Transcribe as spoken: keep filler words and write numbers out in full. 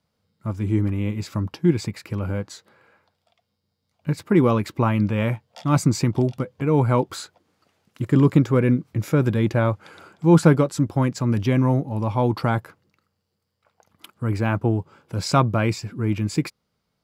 of the human ear is from two to six kilohertz. It's pretty well explained there. Nice and simple, but it all helps. You can look into it in, in further detail. I've also got some points on the general or the whole track. For example, the sub-bass region, six